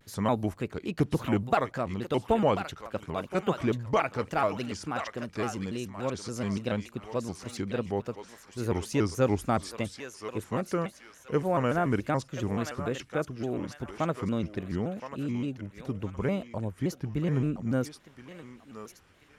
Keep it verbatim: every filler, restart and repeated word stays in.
Сама обувка и като хлебарка, нали, то по-младичък такъв, нали, като хлебарка трябва да ги смачкаме тези, нали, говори се за имигранти, които ходят в Русия да работят за Русия, за руснаците. И в момента е вълна една американска журналистка беше, която го подхвана в едно интервю и го пита, добре, ама вие сте били на...